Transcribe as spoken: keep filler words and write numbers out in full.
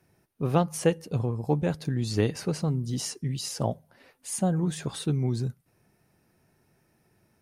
vingt-sept rue Robert Luzet, soixante-dix, huit cents, Saint-Loup-sur-Semouse